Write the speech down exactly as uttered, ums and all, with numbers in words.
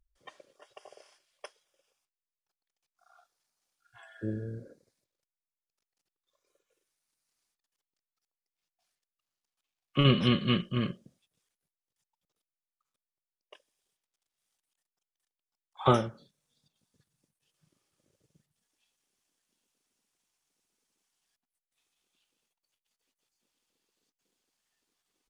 へえ。うんうんうんうん。はい。